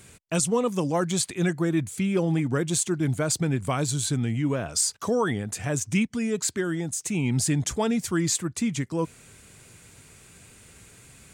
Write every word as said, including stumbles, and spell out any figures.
As one of the largest integrated fee-only registered investment advisors in the U S, Corient has deeply experienced teams in twenty-three strategic locations.